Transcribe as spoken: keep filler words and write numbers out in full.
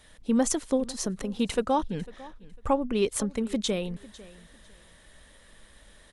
He must have thought of something he'd forgotten. Probably it's something for Jane.